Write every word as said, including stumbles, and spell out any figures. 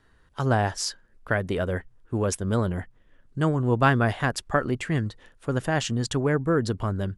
"Alas!" cried the other, who was the milliner, "no one will buy my hats partly trimmed, for the fashion is to wear birds upon them.